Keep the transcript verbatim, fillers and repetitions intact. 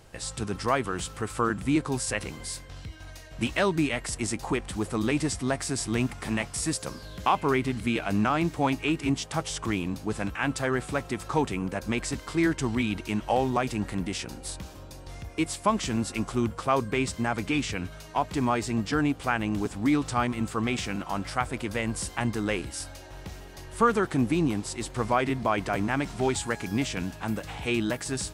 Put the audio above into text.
to the driver's preferred vehicle settings. The L B X is equipped with the latest Lexus Link Connect system, operated via a nine point eight inch touchscreen with an anti-reflective coating that makes it clear to read in all lighting conditions. Its functions include cloud-based navigation, optimizing journey planning with real-time information on traffic events and delays. Further convenience is provided by dynamic voice recognition and the Hey Lexus